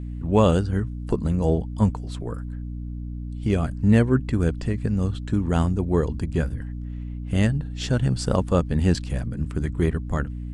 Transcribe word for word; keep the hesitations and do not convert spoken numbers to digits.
It was her footling old uncle's work. He ought never to have taken those two round the world together, and shut himself up in his cabin for the greater part of